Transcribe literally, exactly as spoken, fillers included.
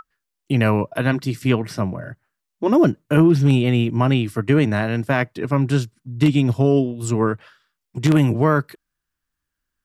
you know, an empty field somewhere. Well, no one owes me any money for doing that. In fact, if I'm just digging holes or doing work,